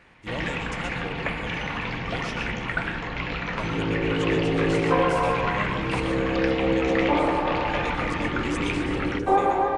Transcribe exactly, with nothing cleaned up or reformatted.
The only tadpole relationship